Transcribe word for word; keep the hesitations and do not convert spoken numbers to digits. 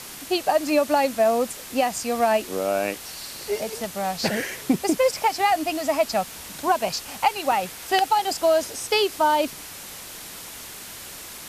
Keep under your blindfold. Yes, you're right. Right. It's a brush. We're supposed to catch her out and think it was a hedgehog. Rubbish. Anyway, so the final scores, Steve five,